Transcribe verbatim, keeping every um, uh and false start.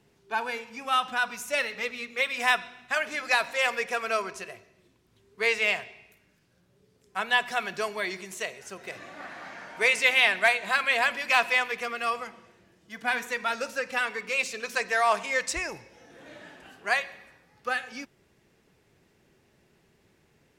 By the way, you all probably said it. Maybe, maybe you have, how many people got family coming over today? Raise your hand. I'm not coming. Don't worry. You can say it. It's okay. Raise your hand, right? How many, how many people got family coming over? You probably say, by the looks of the congregation, it looks like they're all here too. Right? But you